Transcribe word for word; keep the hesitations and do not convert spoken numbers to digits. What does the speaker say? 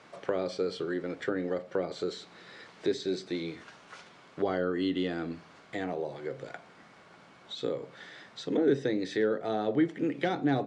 process or even a turning rough process, this is the wire E D M analog of that. So some other things here, uh, we've gotten out